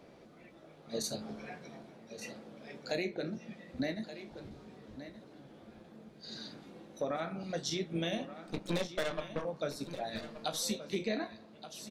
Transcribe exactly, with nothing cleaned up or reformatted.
ऐसा ऐसा करीब करना, नहीं नहीं करीब करना, नहीं नहीं। कुरान मजीद में कितने पैगंबरों का जिक्र आया है? अब ठीक है ना? अब